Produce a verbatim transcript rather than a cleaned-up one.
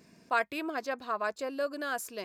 फाटीं म्हाज्या भावाचें लग्न आसलें.